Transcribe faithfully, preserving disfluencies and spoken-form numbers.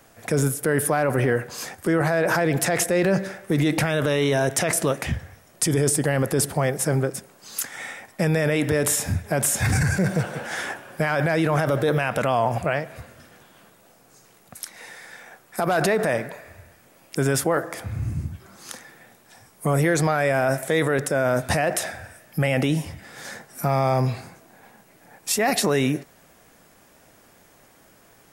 because it's very flat over here. If we were hiding text data, we'd get kind of a uh, text look to the histogram at this point, seven bits. And then eight bits, that's, now, now you don't have a bitmap at all, right? How about JPEG? Does this work? Well, here's my uh, favorite uh, pet, Mandy. Um, she actually